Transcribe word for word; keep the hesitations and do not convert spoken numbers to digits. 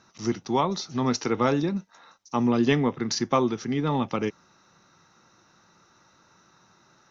Els virtuals només treballen amb la llengua principal definida en l'aparell.